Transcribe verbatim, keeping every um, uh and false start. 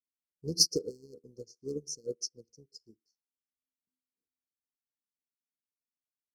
Nutzte er in der früheren Zeit nach dem Krieg.